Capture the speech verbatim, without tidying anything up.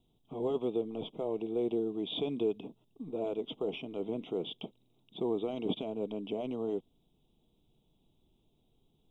However, the municipality later rescinded that expression of interest. So as I understand it, in January of